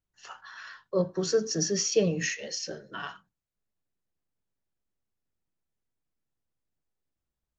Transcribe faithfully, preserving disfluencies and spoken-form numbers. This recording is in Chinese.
而不是只是限于学生啦。